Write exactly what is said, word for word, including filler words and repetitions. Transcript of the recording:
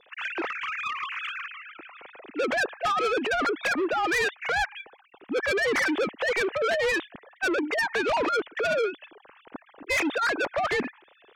The best part of the German seventh Army is trapped. The Canadians have taken Falaise, and the gap is almost closed. Inside the pocket,